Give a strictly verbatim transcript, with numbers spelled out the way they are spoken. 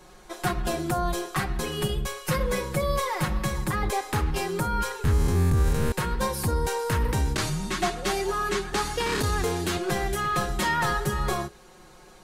Pokemon api Charmander, ada Pokemon Bulbasaur. Pokemon, Pokemon, di mana kamu?